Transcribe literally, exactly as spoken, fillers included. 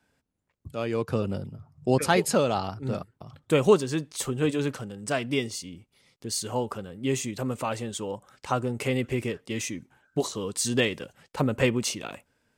呃，有可能，我猜测啦，对啊、嗯，对，或者是纯粹就是可能在练习的时候，可能也许他们发现说他跟 Kenny Pickett 也许不合之类的，他们配不起来，